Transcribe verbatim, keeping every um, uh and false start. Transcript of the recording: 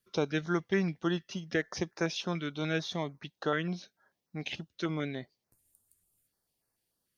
a développé une politique d'acceptation de donations en bitcoins, une crypto-monnaie.